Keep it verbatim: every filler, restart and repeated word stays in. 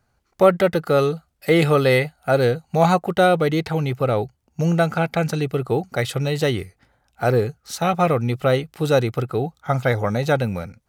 पट्टाडकल, ऐह'ले आरो महाकुटा बायदि थावनिफोराव मुंदांखा थानसालिफोरखौ गायसननाय जायो आरो सा-भारतनिफ्राय फुजारिफोरखौ हांख्रायहरनाय जादोंमोन।